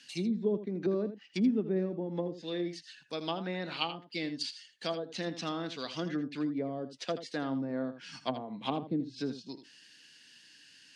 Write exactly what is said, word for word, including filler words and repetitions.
He's looking good. He's available in most leagues. But my man Hopkins caught it ten times for one hundred three yards, touchdown there. Um, Hopkins is